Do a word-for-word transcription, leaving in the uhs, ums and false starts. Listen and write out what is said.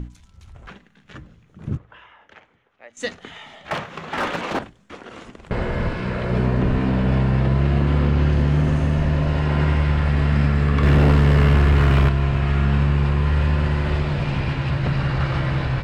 Alright, sit.